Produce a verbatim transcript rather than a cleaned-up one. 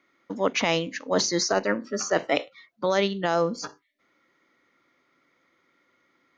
change was to Southern Pacific Bloody Nose.